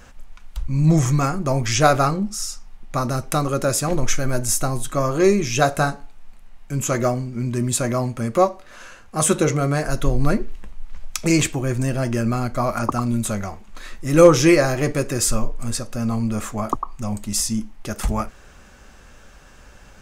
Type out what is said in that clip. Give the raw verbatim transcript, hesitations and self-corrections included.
mouvement, donc j'avance pendant le temps de rotation, donc je fais ma distance du carré, j'attends une seconde, une demi-seconde, peu importe. Ensuite, je me mets à tourner et je pourrais venir également encore attendre une seconde. Et là, j'ai à répéter ça un certain nombre de fois, donc ici, quatre fois.